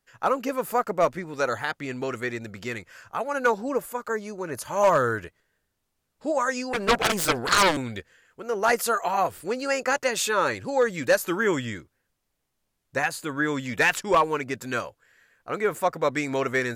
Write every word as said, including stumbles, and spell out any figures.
I don't give a fuck about people that are happy and motivated in the beginning. I want to know who the fuck are you when it's hard? Who are you when nobody's around? When the lights are off? When you ain't got that shine? Who are you? That's the real you. That's the real you. That's who I want to get to know. I don't give a fuck about being motivated